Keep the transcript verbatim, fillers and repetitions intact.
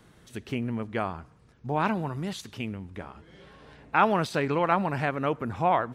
It's the kingdom of God. Boy, I don't want to miss the kingdom of God. I want to say, Lord, I want to have an open heart.